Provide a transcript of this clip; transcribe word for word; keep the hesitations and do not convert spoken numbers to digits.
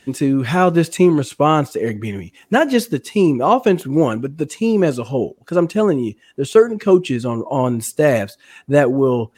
into how this team responds to Eric Bieniemy. Not just the team, the offense won, but the team as a whole. Because I'm telling you, there's certain coaches on, on staffs that will